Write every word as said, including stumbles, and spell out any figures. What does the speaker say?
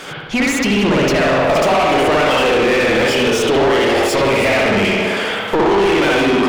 Here's Steve Lato. I was talking to a friend the other day and I mentioned a story, something happened to me. Early in my new